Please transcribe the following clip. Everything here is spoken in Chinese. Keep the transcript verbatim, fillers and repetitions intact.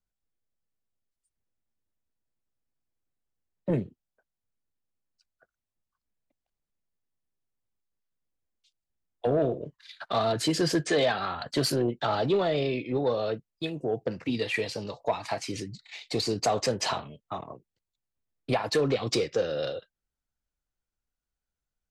嗯。哦，呃，其实是这样啊，就是啊、呃因为如果英国本地的学生的话，他其实就是照正常啊、呃亚洲了解的